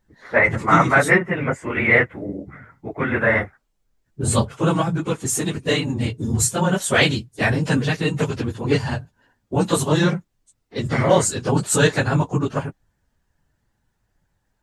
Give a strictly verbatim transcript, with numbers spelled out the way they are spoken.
فاهم، مع بتيجي مع في س... زيادة المسؤوليات و... وكل ده يعني. بالظبط، كل ما الواحد بيكبر في السن بتلاقي ان المستوى نفسه عالي. يعني انت المشاكل اللي انت كنت بتواجهها وانت صغير، انت مم. خلاص، انت وانت صغير كان همك كله تروح